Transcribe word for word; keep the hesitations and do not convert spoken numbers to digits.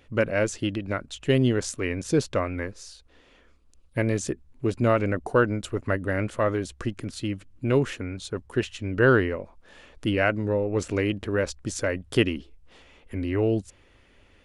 But as he did not strenuously insist on this, and as it was not in accordance with my grandfather's preconceived notions of Christian burial, the Admiral was laid to rest beside Kitty in the old